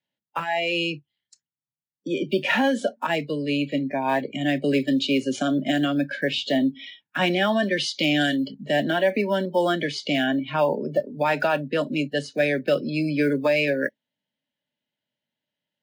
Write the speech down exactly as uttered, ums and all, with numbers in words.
I, because I believe in God and I believe in Jesus I'm, and I'm a Christian, I now understand that not everyone will understand how, why God built me this way or built you your way, or